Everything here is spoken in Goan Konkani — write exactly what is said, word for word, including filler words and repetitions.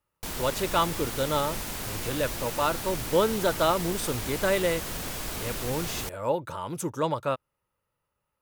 म्हत्वाचें काम करतना म्हज्या लॅपटॉपार तो बंद जाता म्हूण संकेत आयले तें पळोवन शेळो घाम सुटलो म्हाका.